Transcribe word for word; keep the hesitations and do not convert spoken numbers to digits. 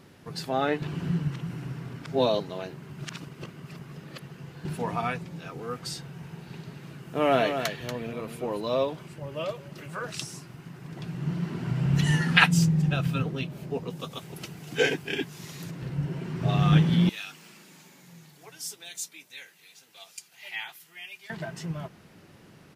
Looks fine. Well, no, I... Four high, that works. All right, All right. Now we're gonna go to four low. Four low, reverse. That's definitely four low. uh, yeah. What is the max speed there, Jason? About half? Granny gear, about two miles.